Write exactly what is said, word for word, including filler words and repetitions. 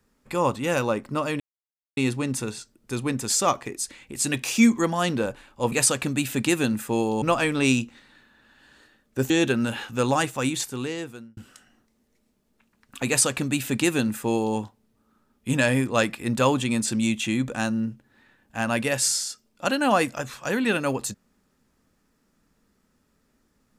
God, yeah, like, not only is winter... does winter suck, it's it's an acute reminder of, yes, I can be forgiven for not only the good and the, the life I used to live, and I guess I can be forgiven for, you know, like, indulging in some YouTube, and and I guess, I don't know, I I, I really don't know what to